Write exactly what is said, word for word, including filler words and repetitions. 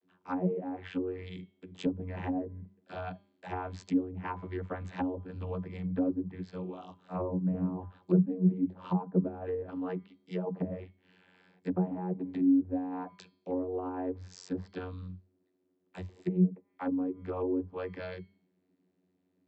I actually, jumping ahead, uh, have stealing half of your friend's health into what the game doesn't do so well. Oh, now, listening to you talk about it, I'm like, yeah, okay. If I had to do that or a live system, I think I might go with like a